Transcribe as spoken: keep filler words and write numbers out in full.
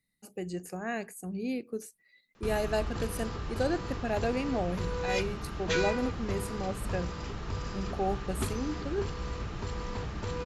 hóspedes lá, que são ricos, e aí vai acontecendo. E toda temporada alguém morre. Aí, tipo, logo no começo mostra um corpo assim, tudo